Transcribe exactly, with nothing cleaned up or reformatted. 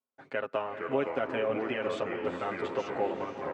kertaa voittajat he on tiedossa, mutta tämä on tuossa top kolme.